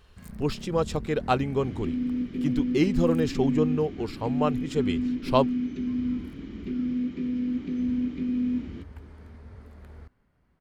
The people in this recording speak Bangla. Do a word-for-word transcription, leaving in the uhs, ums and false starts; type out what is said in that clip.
পশ্চিমা ছকের আলিঙ্গন করি, কিন্তু এই ধরনের সৌজন্য ও সম্মান হিসেবে সব